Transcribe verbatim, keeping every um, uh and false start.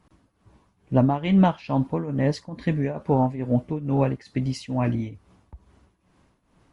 La marine marchande polonaise contribua pour environ tonneaux à l'expédition alliée.